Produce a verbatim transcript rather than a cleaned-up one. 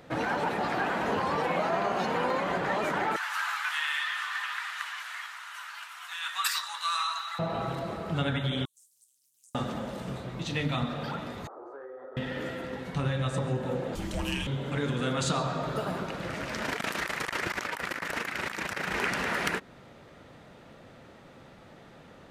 並びにいちねんかん多大なサポートありがとうございました。